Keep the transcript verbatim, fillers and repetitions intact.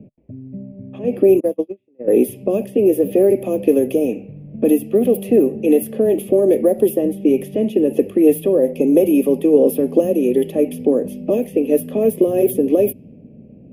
High Green Revolutionaries, boxing is a very popular game, but is brutal too. In its current form, it represents the extension of the prehistoric and medieval duels or gladiator-type sports. Boxing has caused lives and life